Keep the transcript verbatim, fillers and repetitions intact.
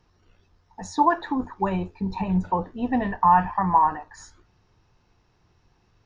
A sawtooth wave contains both even and odd harmonics.